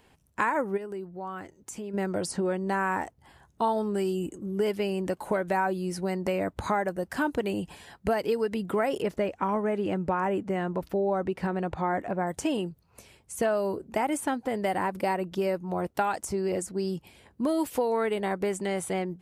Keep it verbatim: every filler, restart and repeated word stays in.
I really want team members who are not only living the core values when they're part of the company, but it would be great if they already embodied them before becoming a part of our team. So that is something that I've got to give more thought to as we move forward in our business and